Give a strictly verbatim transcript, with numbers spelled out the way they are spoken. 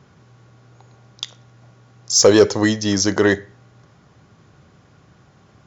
совет выйди из игры